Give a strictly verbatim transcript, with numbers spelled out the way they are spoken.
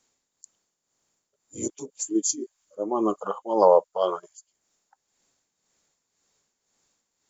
ютуб включи романа крахмалова по английски